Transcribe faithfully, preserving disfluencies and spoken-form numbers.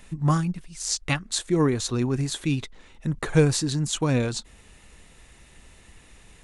Mind if he stamps furiously with his feet, and curses and swears?